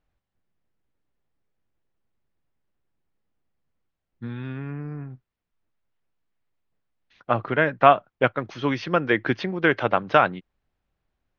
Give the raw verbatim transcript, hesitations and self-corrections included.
음. 아, 그래? 나 약간 구속이 심한데 그 친구들 다 남자 아니?